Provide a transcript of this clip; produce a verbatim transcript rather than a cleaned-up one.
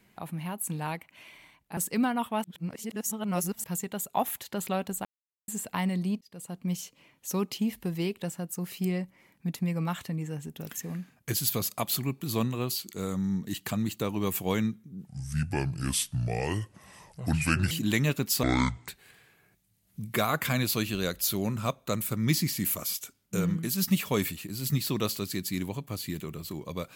auf dem Herzen lag. Es ist immer noch was, passiert das oft, dass Leute sagen, dieses eine Lied, das hat mich so tief bewegt, das hat so viel mit mir gemacht in dieser Situation. Es ist was absolut Besonderes. Ich kann mich darüber freuen. Wie beim ersten Mal. Und wenn ich längere Zeit gar keine solche Reaktion habe, dann vermisse ich sie fast. Mhm. Es ist nicht häufig. Es ist nicht so, dass das jetzt jede Woche passiert oder so. Aber